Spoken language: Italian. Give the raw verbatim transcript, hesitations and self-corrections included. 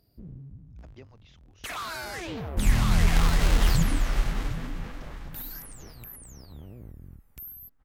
Abbiamo discusso.